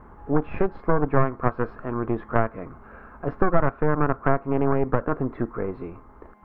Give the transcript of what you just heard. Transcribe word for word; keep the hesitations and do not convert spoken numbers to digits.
which should slow the drawing process and reduce cracking. I still got a fair amount of cracking anyway, but nothing too crazy.